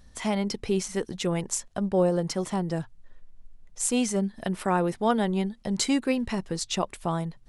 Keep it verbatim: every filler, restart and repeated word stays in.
ten into pieces at the joints and boil until tender. Season and fry with one onion and two green peppers chopped fine.